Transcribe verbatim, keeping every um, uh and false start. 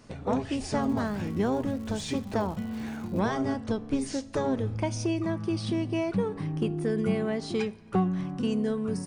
お日様夜年と罠とピストル、カシの木茂る、狐は尻尾、木の結